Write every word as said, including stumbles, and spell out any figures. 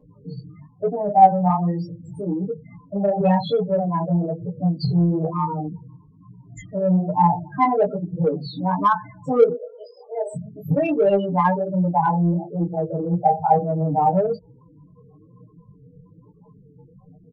eighteen thousand dollars seed, and then we actually did another assistant to um, in uh, kind of like a bridge, not not so. Three ways valuing the value is like at least like five million dollars.